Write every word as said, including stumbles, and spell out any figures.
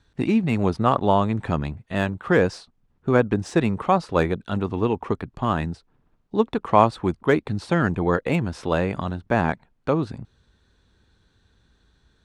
The evening was not long in coming, and Chris, who had been sitting cross-legged under the little crooked pines, looked across with great concern to where Amos lay on his back, dozing.